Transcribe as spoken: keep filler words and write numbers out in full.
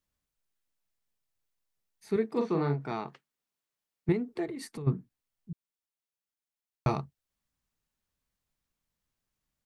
それこそなんか、メンタリストが